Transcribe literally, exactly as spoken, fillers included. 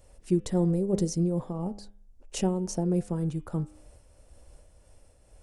If you tell me what is in your heart, chance I may find you comfort.